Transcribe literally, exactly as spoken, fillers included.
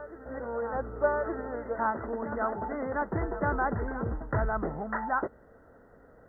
كلامهم لا